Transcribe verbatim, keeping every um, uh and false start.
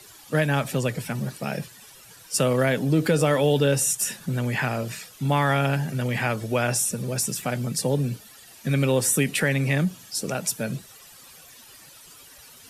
right now it feels like a family of five. So, right, Luca's our oldest, and then we have Mara, and then we have Wes, and Wes is five months old and in the middle of sleep training him. So that's been